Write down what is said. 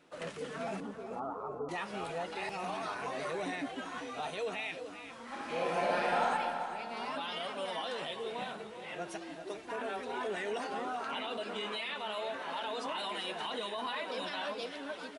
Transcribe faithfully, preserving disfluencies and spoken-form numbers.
Dám gì ra chứ không? Hiểu ha. Rồi hiểu ha. Bà được rồi bỏ thiệt luôn á. Tôi tôi hiểu lắm. Bà nói bên kia nhá bà đâu, bà đâu có sợ con này bỏ vô bỏ phái luôn rồi.